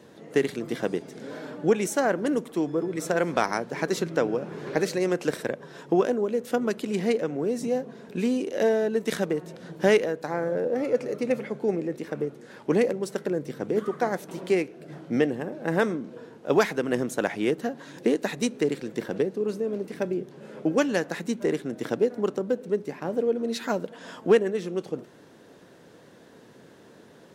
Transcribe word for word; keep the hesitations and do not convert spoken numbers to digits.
تاريخ الانتخابات. واللي صار من أكتوبر واللي صار من بعد حتىش لتوا حتىش الأيامات الأخرى هو أن ولات فما كل هيئة موازية للانتخابات، هيئة هيئة الائتلاف الحكومي للانتخابات والهيئة المستقلة للانتخابات، وقع افتكاك منها أهم واحدة من أهم صلاحياتها هي تحديد تاريخ الانتخابات والرزنامة الانتخابية، ولا تحديد تاريخ الانتخابات مرتبط بنتي حاضر ولا مانيش حاضر، وأنا نجم ندخل